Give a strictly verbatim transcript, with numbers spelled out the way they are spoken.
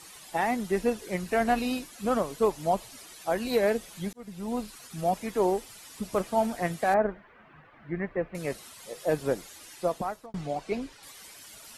and this is internally, no, no, so earlier you could use Mockito to perform entire unit testing as, as well. So apart from mocking,